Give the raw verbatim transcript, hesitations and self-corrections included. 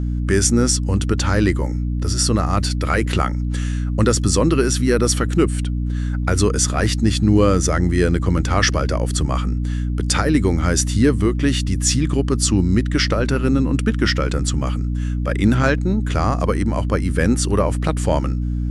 Business und Beteiligung. Das ist so eine Art Dreiklang. Und das Besondere ist, wie er das verknüpft. Also es reicht nicht nur, sagen wir, eine Kommentarspalte aufzumachen. Beteiligung heißt hier wirklich, die Zielgruppe zu Mitgestalterinnen und Mitgestaltern zu machen. Bei Inhalten, klar, aber eben auch bei Events oder auf Plattformen.